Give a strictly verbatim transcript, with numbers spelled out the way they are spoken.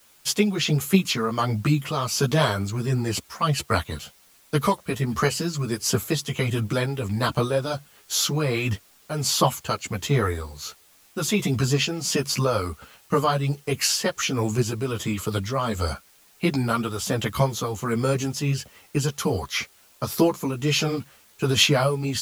distinguishing feature among B-class sedans within this price bracket. The cockpit impresses with its sophisticated blend of Nappa leather, suede, and soft-touch materials. The seating position sits low, providing exceptional visibility for the driver. Hidden under the center console for emergencies is a torch, a thoughtful addition to the Xiaomi